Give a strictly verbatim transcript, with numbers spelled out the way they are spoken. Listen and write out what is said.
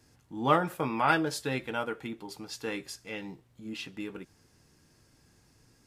learn from my mistake and other people's mistakes, and you should be able to